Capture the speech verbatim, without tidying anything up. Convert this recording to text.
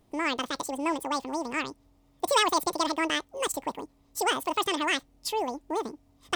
marred by the fact that she was moments away from leaving Ari. The two hours they had spent together had gone by much too quickly. She was, for the first time in her life, truly living. By